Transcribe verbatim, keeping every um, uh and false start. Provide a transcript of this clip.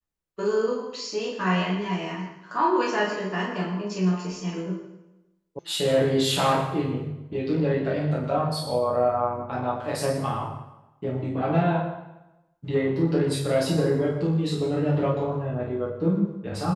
Belum sih kayaknya ya. Kamu bisa ceritain nggak mungkin sinopsisnya dulu? Sherry Sharp ini, dia itu nyeritain tentang seorang anak S M A yang dimana dia itu terinspirasi dari webtoon nih sebenarnya drakornya. Nah, di webtoon ya sama